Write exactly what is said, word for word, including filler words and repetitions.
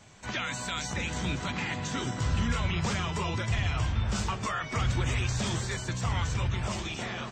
Done, son, stay tuned for Act Two. You know me well, roll the L. I burn blunts with Jesus, it's the time smoking holy hell.